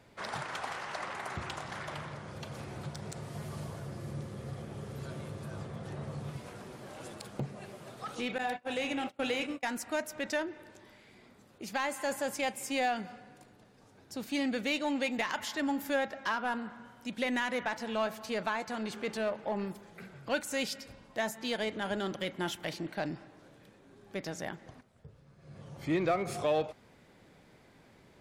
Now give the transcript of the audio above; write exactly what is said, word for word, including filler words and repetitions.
Liebe Kolleginnen und Kollegen, ganz kurz bitte. Ich weiß, dass das jetzt hier zu vielen Bewegungen wegen der Abstimmung führt, aber die Plenardebatte läuft hier weiter, und ich bitte um Rücksicht, dass die Rednerinnen und Redner sprechen können. Bitte sehr. Vielen Dank, Frau